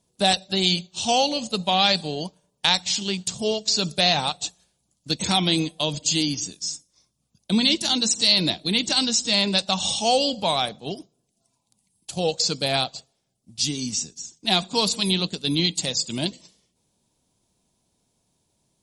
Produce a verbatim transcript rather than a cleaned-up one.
that the whole of the Bible actually talks about the coming of Jesus. And we need to understand that. We need to understand that the whole Bible talks about Jesus. Now, of course, when you look at the New Testament,